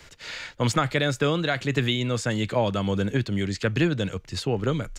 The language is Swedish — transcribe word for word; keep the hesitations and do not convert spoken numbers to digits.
De snackade en stund, drack lite vin och sen gick Adam och den utomjordiska bruden upp till sovrummet.